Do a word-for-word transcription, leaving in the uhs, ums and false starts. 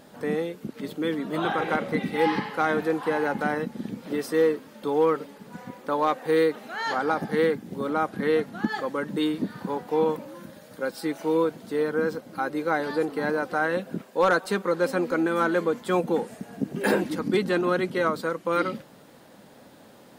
इसमें विभिन्न प्रकार के खेल का आयोजन किया जाता है, जैसे दौड़, तवा फेंक, भाला फेंक, गोला फेंक, कबड्डी, खो खो, रस्सी कूद, चेयर रेस आदि का आयोजन किया जाता है। और अच्छे प्रदर्शन करने वाले बच्चों को छब्बीस जनवरी के अवसर पर